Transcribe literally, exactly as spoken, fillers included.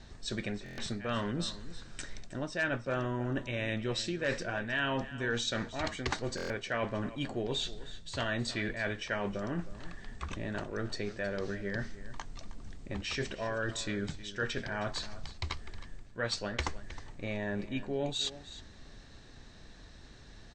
So we can pick some bones. And let's add a bone, and you'll see that uh, now there's some options. Let's add a child bone equals sign to add a child bone. And I'll rotate that over here. And Shift R to stretch it out, rest length, and equals